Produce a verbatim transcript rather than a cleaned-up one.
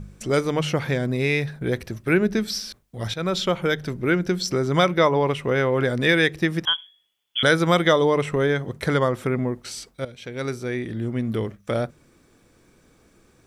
لازم اشرح يعني ايه reactive primitives، وعشان اشرح reactive primitives لازم ارجع لورا شويه واقول يعني ايه reactivity. لازم ارجع لورا شويه واتكلم عن الفريم وركس شغاله ازاي اليومين دول. ف